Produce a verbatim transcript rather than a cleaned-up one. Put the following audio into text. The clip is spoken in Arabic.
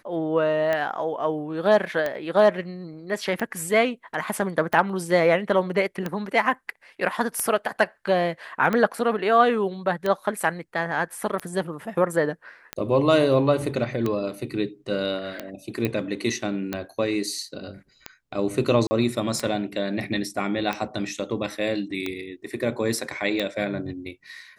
و... او او يغير يغير الناس شايفاك ازاي على حسب انت بتعامله ازاي. يعني انت لو مضايق التليفون بتاعك يروح حاطط الصوره بتاعتك، آه، عامل لك صوره بالاي اي ومبهدلك خالص عن النت. هتتصرف ازاي في في حوار زي ده؟ طب والله والله فكرة حلوة، فكرة آه، فكرة ابلكيشن كويس، آه، او فكرة ظريفة مثلا كان احنا نستعملها، حتى مش هتبقى خيال. دي دي فكرة كويسة كحقيقة فعلا، ان